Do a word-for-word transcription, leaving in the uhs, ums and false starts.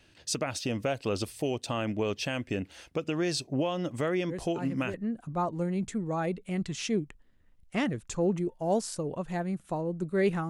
Sebastian Vettel as a four-time world champion. But there is one very important matter. I have written about learning to ride and to shoot, and have told you also of having followed the Greyhound